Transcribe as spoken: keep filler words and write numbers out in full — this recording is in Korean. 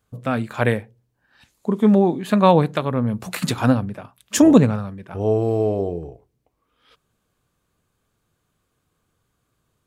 이 가래 그렇게 뭐 생각하고 했다 그러면 폭행죄 가능합니다. 충분히 가능합니다. 오.